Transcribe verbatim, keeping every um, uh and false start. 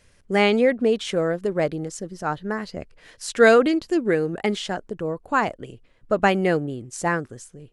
Lanyard made sure of the readiness of his automatic, strode into the room and shut the door quietly, but by no means soundlessly.